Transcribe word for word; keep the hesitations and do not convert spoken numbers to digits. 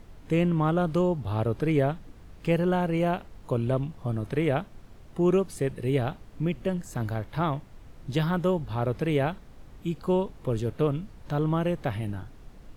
ᱛᱮᱱᱢᱟᱞᱟ ᱫᱚ ᱵᱷᱟᱨᱚᱛ ᱨᱮᱭᱟᱜ ᱠᱮᱨᱟᱞᱟ ᱨᱮᱭᱟᱜ ᱠᱳᱞᱞᱟᱢ ᱦᱚᱱᱚᱛ ᱨᱮᱭᱟᱜ ᱯᱩᱨᱩᱵᱽ ᱥᱮᱫ ᱨᱮᱭᱟᱜ ᱢᱤᱫᱴᱟᱝ ᱥᱟᱸᱜᱷᱟᱨ ᱴᱷᱟᱣ ᱡᱟᱦᱟᱸ ᱫᱚ ᱵᱷᱟᱨᱚᱛ ᱨᱮᱭᱟᱜ ᱤᱠᱳ ᱯᱚᱨᱡᱚᱴᱚᱱ ᱛᱟᱞᱢᱟ ᱨᱮ ᱛᱟᱦᱮᱱᱟ ᱾